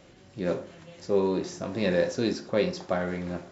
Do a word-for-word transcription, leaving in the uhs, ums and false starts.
yup so it's something like that so it's quite inspiring lah